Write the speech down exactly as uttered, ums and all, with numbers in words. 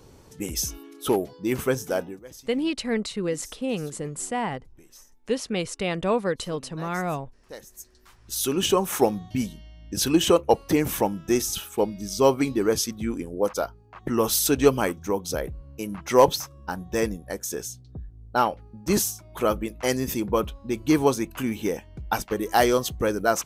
base. So the inference that the recipe... Then he turned to his kings and said, "This may stand over till tomorrow." Test. The solution from B, the solution obtained from this, from dissolving the residue in water plus sodium hydroxide in drops and then in excess. Now, this could have been anything, but they gave us a clue here. As per the ion spread, that's